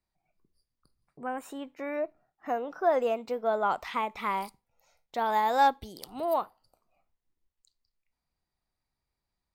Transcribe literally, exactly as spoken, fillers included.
王羲之很可怜这个老太太，找来了笔墨，